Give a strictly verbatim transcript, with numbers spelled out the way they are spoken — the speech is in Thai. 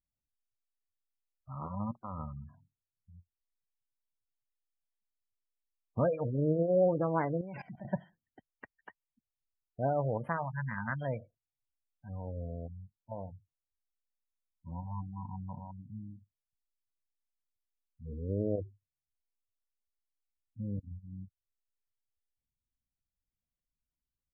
อ๋อเฮ้ยโอ้โหจังหวะนี้เออโหเศร้าขนาดนั้นเลยโอ้โหอ๋ออ๋ออืมโอ้โหอืม